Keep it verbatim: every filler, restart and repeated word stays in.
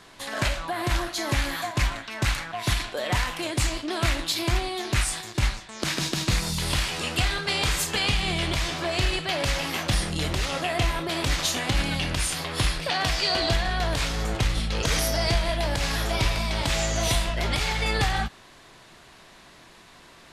about you, but I can't take no chance. You got me spinning, baby. You know that I'm in a trance. 'Cause your love is better, better than any love.